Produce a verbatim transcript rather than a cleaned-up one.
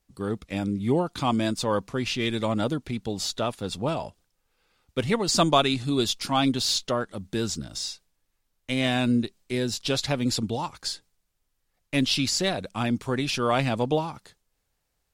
group, and your comments are appreciated on other people's stuff as well. But here was somebody who is trying to start a business and is just having some blocks. And she said, I'm pretty sure I have a block.